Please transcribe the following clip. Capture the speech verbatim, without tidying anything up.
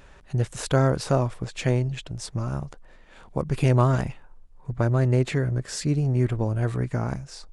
And if the star itself was changed and smiled, what became I, who by my nature am exceeding mutable in every guise?